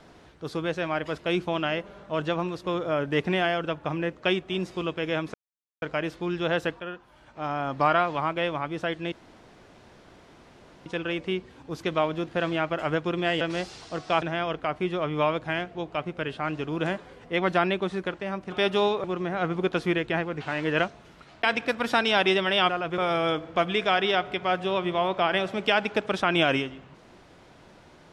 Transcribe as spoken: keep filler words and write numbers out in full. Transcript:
तो सुबह से हमारे पास कई फ़ोन आए और जब हम उसको देखने आए और जब हमने कई तीन स्कूलों पे गए, हम सरकारी स्कूल जो है सेक्टर बारह वहाँ गए, वहाँ भी साइट नहीं चल रही थी। उसके बावजूद फिर हम यहाँ पर अभयपुर में आए में और काफ़ी हैं और काफ़ी जो अभिभावक हैं वो काफ़ी परेशान ज़रूर हैं। एक बार जानने की कोशिश करते हैं हम फिर पे जो अभयपुर में है, अभयपुर की तस्वीरें क्या है वो दिखाएंगे ज़रा। क्या दिक्कत परेशानी आ रही है जब मैंने यहाँ पब्लिक आ रही है आपके पास, जो अभिभावक आ रहे हैं, उसमें क्या दिक्कत परेशानी आ रही है जी?